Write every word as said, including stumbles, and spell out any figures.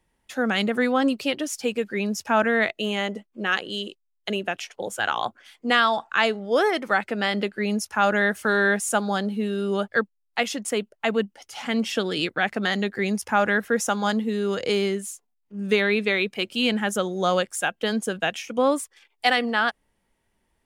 to remind everyone, you can't just take a greens powder and not eat any vegetables at all. Now, I would recommend a greens powder for someone who, or I should say, I would potentially recommend a greens powder for someone who is very, very picky and has a low acceptance of vegetables. And I'm not